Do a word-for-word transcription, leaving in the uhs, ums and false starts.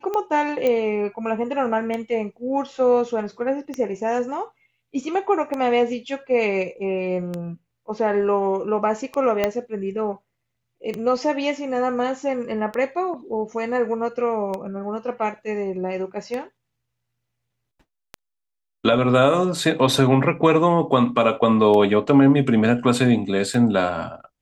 como tal, eh, como la gente normalmente en cursos o en escuelas especializadas, ¿no? Y sí me acuerdo que me habías dicho que, em, o sea, lo, lo básico lo habías aprendido, eh, no sabía si nada más en, en la prepa o, o fue en algún otro, en alguna otra parte de la educación. La verdad, sí, o según recuerdo, cuan- para cuando yo tomé mi primera clase de inglés en la,